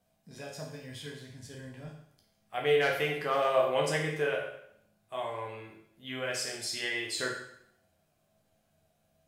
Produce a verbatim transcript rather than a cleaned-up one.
Is that something you're seriously considering doing? I mean, I think uh, once I get the um, U S M C A cert